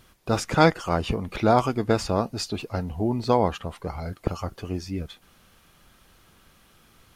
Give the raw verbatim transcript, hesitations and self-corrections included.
Das kalkreiche und klare Gewässer ist durch einen hohen Sauerstoffgehalt charakterisiert.